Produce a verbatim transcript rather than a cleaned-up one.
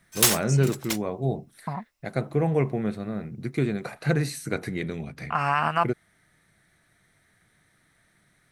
너무 많은데도 그치. 불구하고 어. 약간 그런 걸 보면서는 느껴지는 카타르시스 같은 게 있는 것 같아. 아, 나 그래서